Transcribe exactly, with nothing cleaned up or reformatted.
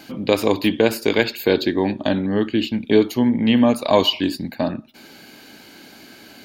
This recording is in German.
dass auch die beste Rechtfertigung einen möglichen Irrtum niemals ausschließen kann.